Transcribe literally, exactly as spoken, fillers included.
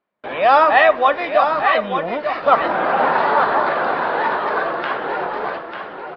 你呀？哎，我这叫哎，我这叫。